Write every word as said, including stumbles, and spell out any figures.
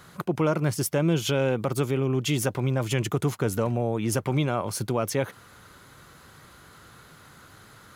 popularne systemy, że bardzo wielu ludzi zapomina wziąć gotówkę z domu i zapomina o sytuacjach,